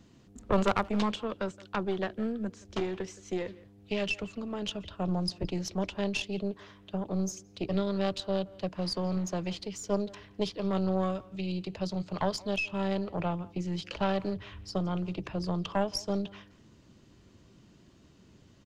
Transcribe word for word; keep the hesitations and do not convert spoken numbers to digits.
Unser Abi-Motto ist Abiletten mit Stil durchs Ziel. Wir als Stufengemeinschaft haben uns für dieses Motto entschieden, da uns die inneren Werte der Person sehr wichtig sind. Nicht immer nur, wie die Person von außen erscheinen oder wie sie sich kleiden, sondern wie die Personen drauf sind.